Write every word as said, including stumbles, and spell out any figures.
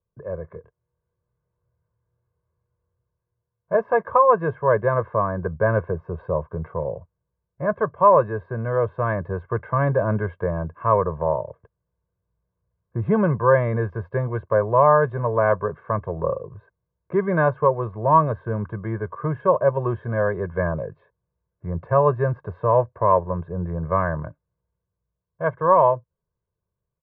etiquette. As psychologists were identifying the benefits of self-control, anthropologists and neuroscientists were trying to understand how it evolved. The human brain is distinguished by large and elaborate frontal lobes, giving us what was long assumed to be the crucial evolutionary advantage, the intelligence to solve problems in the environment. After all,